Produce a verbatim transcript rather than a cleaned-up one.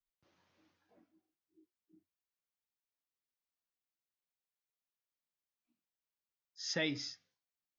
seis